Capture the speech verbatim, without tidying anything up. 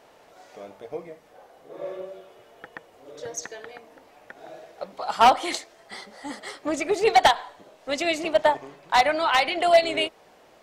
तो अंत में हो गया। ट्रस्ट कर ले। अब हाउ कैन मुझे कुछ नहीं पता, मुझे कुछ नहीं पता। I don't know, I didn't do anything.